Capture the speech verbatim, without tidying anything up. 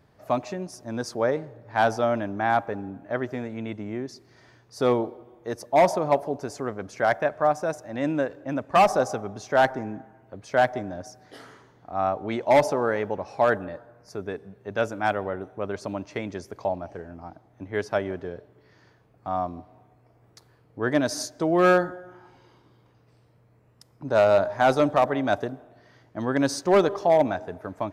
functions in this way, has zone and map and everything that you need to use. So it's also helpful to sort of abstract that process, and in the, in the process of abstracting, abstracting this, uh, we also are able to harden it so that it doesn't matter whether, whether someone changes the call method or not. And here's how you would do it. Um, we're going to store the has zone property method, and we're going to store the call method from function.